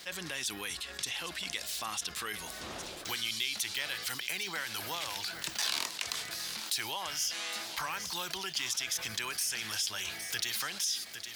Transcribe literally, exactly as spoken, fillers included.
seven days a week to help you get fast approval. When you need to get it from anywhere in the world to Oz, Prime Global Logistics can do it seamlessly. The difference? The difference.